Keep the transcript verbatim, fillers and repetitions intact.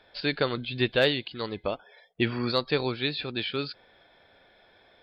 c'est comme du détail et qui n'en est pas, et vous vous interrogez sur des choses